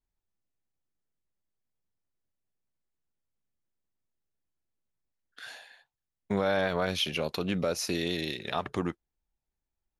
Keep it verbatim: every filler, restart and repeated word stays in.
Ouais, ouais, j'ai déjà entendu. Bah, c'est un peu le